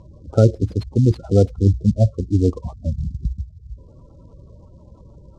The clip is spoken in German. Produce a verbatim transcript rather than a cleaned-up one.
Zurzeit ist das Bundesarbeitsgericht dem Erfurt übergeordnet.